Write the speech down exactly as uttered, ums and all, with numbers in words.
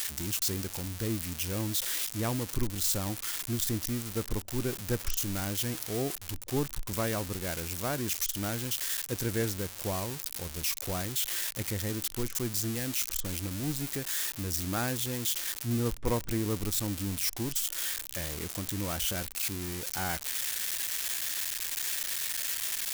discos, ainda como Davy Jones, e há uma progressão no sentido da procura da personagem ou do corpo que vai albergar as várias personagens através da qual, ou das quais, a carreira depois foi desenhando expressões na música, nas imagens, na própria elaboração de um discurso. Eu continuo a achar que há